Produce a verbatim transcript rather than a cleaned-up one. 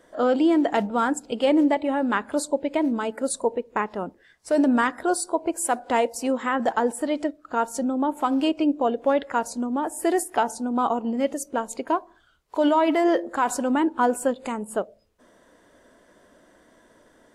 early and the advanced, again in that you have macroscopic and microscopic pattern. So in the macroscopic subtypes, you have the ulcerative carcinoma, fungating polypoid carcinoma, serous carcinoma or lineatus plastica, colloidal carcinoma and ulcer cancer.